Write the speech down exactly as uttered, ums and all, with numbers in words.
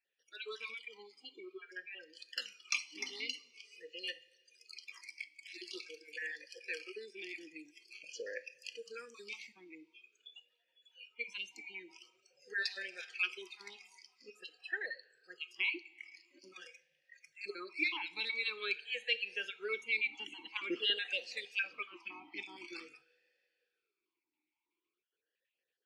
But it was only the whole city with my grandparents. You know? My dad. He took it my dad. Okay, what is the name of you? That's alright. Because no one needs to find you. It's nice to you. We're learning about castle turrets. It's a turret. Like a tank? I'm like, well, yeah, but I mean, I'm like, he's thinking, does it rotate? Does it have a cannon that shoots out from the top? You know, like,